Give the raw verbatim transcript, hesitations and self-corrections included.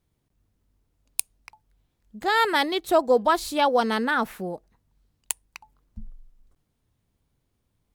Ghana ne Togo bɔhyia wɔ n'anafoɔ.